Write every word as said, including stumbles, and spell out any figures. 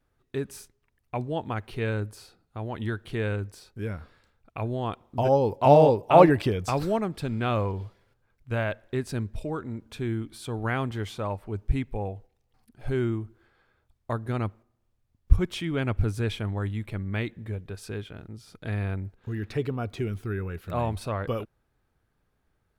it's, I want my kids, I want your kids. Yeah. I want the, all, all, all I, your kids. I want them to know that it's important to surround yourself with people who are going to put you in a position where you can make good decisions. And well, you're taking my two and three away from me. Oh, I'm sorry. But